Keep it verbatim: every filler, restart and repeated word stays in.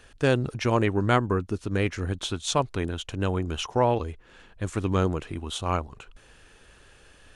Then Johnny remembered that the Major had said something as to knowing Miss Crawley, and for the moment he was silent.